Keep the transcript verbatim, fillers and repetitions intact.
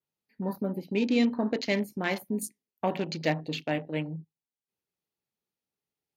muss man sich Medienkompetenz meistens autodidaktisch beibringen.